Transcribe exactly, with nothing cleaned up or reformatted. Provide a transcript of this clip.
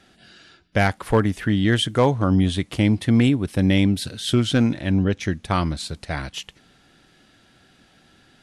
Back forty-three years ago, her music came to me with the names Susan and Richard Thomas attached.